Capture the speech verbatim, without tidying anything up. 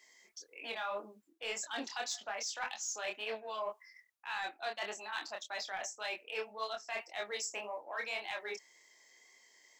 you know, is untouched by stress. Like it will, uh, or that is not touched by stress. Like it will affect every single organ, every